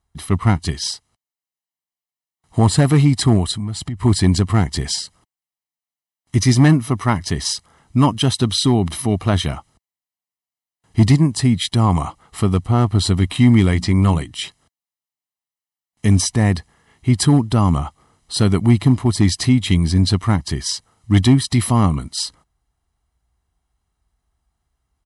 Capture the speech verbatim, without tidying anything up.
for practice. Whatever he taught must be put into practice. It is meant for practice, not just absorbed for pleasure. He didn't teach Dharma for the purpose of accumulating knowledge. Instead, he taught Dharma so that we can put his teachings into practice, reduce defilements,